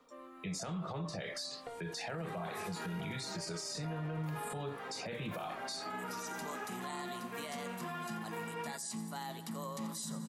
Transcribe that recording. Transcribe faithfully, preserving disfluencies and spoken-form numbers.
In some contexts, the terabyte has been used as a synonym for tebibyte.